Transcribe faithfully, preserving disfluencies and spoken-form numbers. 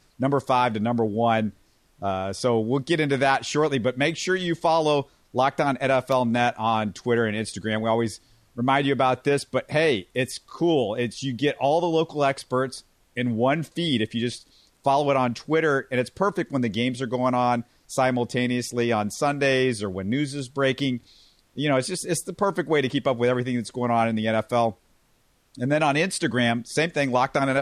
number five to number one. Uh, so we'll get into that shortly, but make sure you follow Locked On N F L Net on Twitter and Instagram. We always remind you about this, but hey, it's cool. It's you get all the local experts in one feed if you just follow it on Twitter, and it's perfect when the games are going on simultaneously on Sundays or when news is breaking. You know, it's just it's the perfect way to keep up with everything that's going on in the N F L. And then on Instagram, same thing, Locked On